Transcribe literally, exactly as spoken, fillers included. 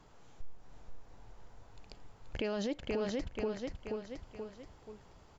приложить приложить приложить приложить приложить пульт